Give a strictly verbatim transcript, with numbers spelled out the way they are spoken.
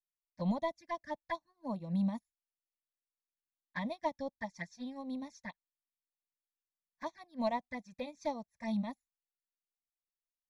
友達が買った本を読みます。姉が撮った写真を見ました。母にもらった自転車を使います。